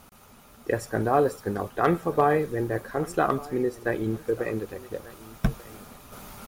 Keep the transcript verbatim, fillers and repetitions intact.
Der Skandal ist genau dann vorbei, wenn der Kanzleramtsminister ihn für beendet erklärt.